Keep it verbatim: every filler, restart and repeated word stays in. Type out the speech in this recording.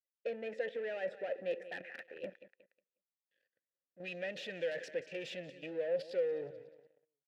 and they start to realize what makes them happy. We mentioned their expectations. You also